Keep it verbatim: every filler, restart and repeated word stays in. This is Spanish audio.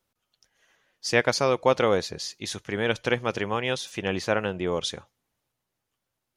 Se ha casado cuatro veces y sus primeros tres matrimonios finalizaron en divorcio.